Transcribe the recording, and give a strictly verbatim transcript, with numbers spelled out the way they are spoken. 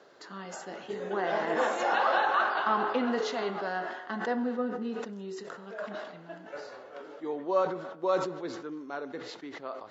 ties that he wears um, in the chamber, and then we won't need the musical accompaniment. Your word of, words of wisdom, Madam Deputy Speaker, are